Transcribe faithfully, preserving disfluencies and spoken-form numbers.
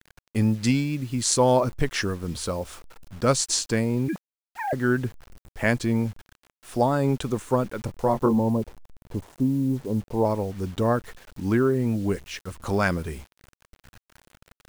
Indeed, he saw a picture of himself, dust-stained, haggard, panting, flying to the front at the proper moment to seize and throttle the dark, leering witch of calamity.